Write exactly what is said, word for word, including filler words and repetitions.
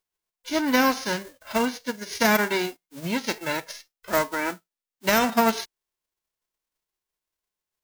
Tim Nelson, host of the Saturday Music Mix program, now hosts